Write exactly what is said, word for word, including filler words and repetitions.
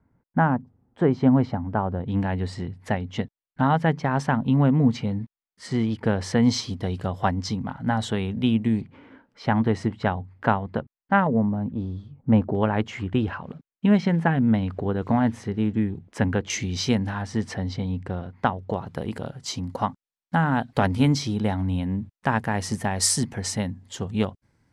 那最先会想到的应该就是债券，然后再加上因为目前是一个升息的一个环境嘛，那所以利率相对是比较高的。那我们以美国来举例好了，因为现在美国的公债殖利率整个曲线它是呈现一个倒挂的一个情况，那短天期两年大概是在 百分之四 左右，